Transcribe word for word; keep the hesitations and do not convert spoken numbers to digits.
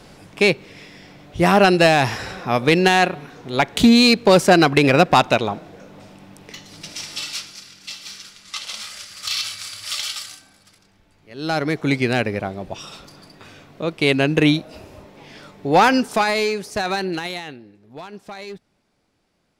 Okay, யார் அந்த winner lucky person அப்படிங்கிறத பார்த்துடலாம். எல்லாருமே குலுக்கி தான் எடுக்கிறாங்கப்பா. ஓகே, நன்றி. One five seven nine one five